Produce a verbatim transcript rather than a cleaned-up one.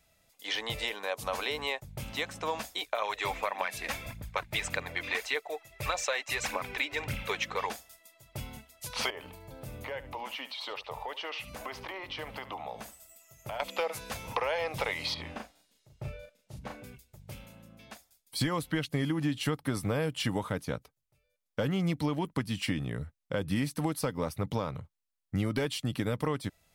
Еженедельное обновление в текстовом и аудиоформате. Подписка на библиотеку на сайте смарт ридинг точка ру. Цель. Как получить все, что хочешь, быстрее, чем ты думал. Автор Брайан Трейси. Все успешные люди четко знают, чего хотят. Они не плывут по течению, а действуют согласно плану. Неудачники, напротив,